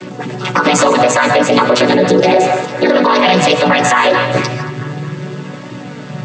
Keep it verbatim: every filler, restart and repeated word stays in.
Okay, so with this side facing up, what you're going to do is you're going to go ahead and take the right side